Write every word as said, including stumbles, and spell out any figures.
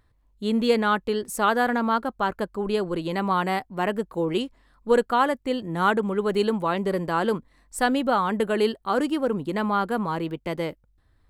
இந்திய நாட்டில் சாதாரணமாகப் பார்க்கக்கூடிய ஒரு இனமான வரகுக் கோழி ஒரு காலத்தில் நாடு முழுவதிலும் வாழ்ந்திருந்தாலும், சமீப ஆண்டுகளில் அருகிவரும் இனமாக மாறிவிட்டது.